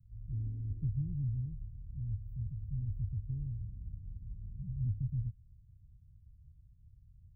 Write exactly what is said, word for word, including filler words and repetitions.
techno, je dirais, euh, qui font partie de la société euh, depuis toujours.